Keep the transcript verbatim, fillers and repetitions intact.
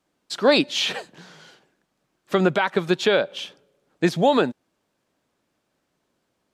screech from the back of the church. This woman